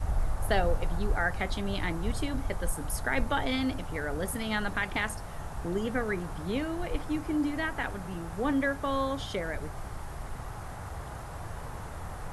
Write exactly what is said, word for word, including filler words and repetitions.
So if you are catching me on YouTube, hit the subscribe button. If you're listening on the podcast, leave a review if you can do that. That would be wonderful. Share it with